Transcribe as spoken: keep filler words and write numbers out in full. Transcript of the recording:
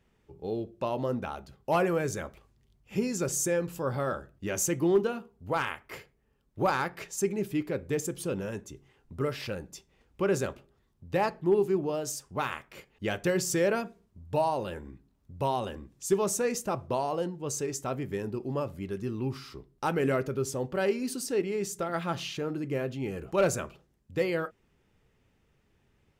ou pau mandado. Olha um exemplo. He's a simp for her. E a segunda, whack. Whack significa decepcionante, broxante. Por exemplo, that movie was whack. E a terceira, ballin'. Ballin'. Se você está ballin', você está vivendo uma vida de luxo. A melhor tradução para isso seria estar rachando de ganhar dinheiro. Por exemplo, they are